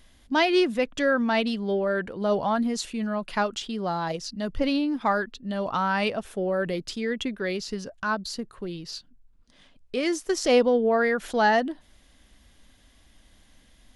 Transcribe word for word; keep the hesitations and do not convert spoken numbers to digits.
Mighty victor, mighty lord, low on his funeral couch he lies. No pitying heart, no eye afford a tear to grace his obsequies. Is the sable warrior fled?